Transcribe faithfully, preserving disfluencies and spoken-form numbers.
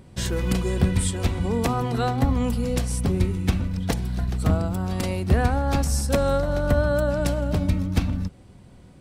Шөңгөрүп шыңғыланған кездер қайдасың?